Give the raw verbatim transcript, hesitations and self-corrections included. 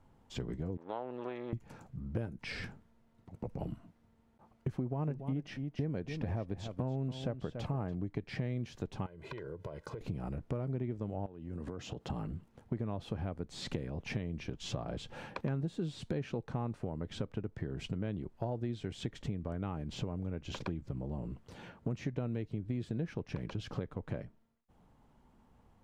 So we go lonely bench. If we wanted each, each image to have its own separate time, we could change the time here by clicking on it, but I'm going to give them all a universal time. We can also have its scale, change its size. And this is spatial conform, except it appears in the menu. All these are sixteen by nine, so I'm going to just leave them alone. Once you're done making these initial changes, click OK.